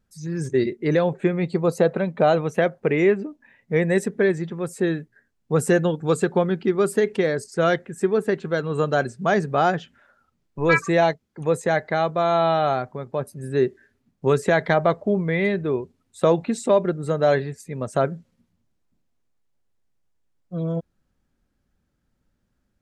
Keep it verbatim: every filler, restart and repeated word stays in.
dizer, ele é um filme que você é trancado, você é preso, e nesse presídio você você não você come o que você quer. Só que se você estiver nos andares mais baixos, você a- você acaba, como é que eu posso dizer? Você acaba comendo só o que sobra dos andares de cima, sabe? Hum.